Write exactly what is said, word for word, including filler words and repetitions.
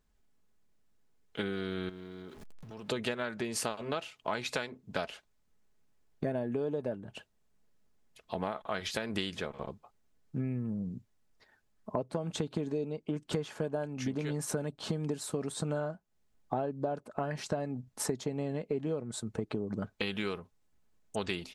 Ee, Burada genelde insanlar Einstein der. Genelde öyle derler. Ama Einstein değil cevabı. Hmm. Atom çekirdeğini ilk keşfeden bilim Çünkü insanı kimdir sorusuna Albert Einstein seçeneğini eliyor musun peki buradan? eliyorum. O değil.